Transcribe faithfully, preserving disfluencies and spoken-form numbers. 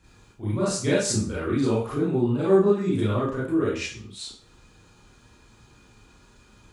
We must get some berries or Krim will never believe in our preparations.